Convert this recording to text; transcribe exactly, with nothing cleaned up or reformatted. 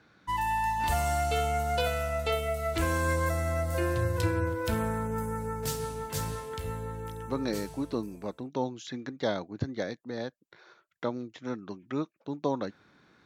Văn nghệ cuối tuần và Tuấn Tôn xin kính chào quý thính giả ét bê ét. Trong chương trình tuần trước, Tuấn Tôn đã